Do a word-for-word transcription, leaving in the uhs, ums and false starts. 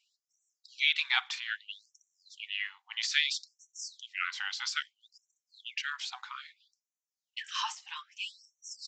leading up to your goal. When you, when you say you feel like service, is there danger of some kind? In the hospital,